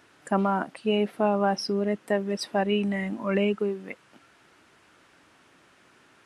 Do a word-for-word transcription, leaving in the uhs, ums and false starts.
ކަމާ ކިޔެވިފައިވާ ސޫރަތްތައްވެސް ފަރީނާއަށް އޮޅޭގޮތް ވެ